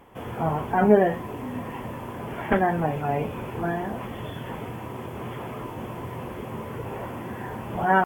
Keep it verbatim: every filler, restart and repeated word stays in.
Uh, I'm going to turn on my light lamp. Wow.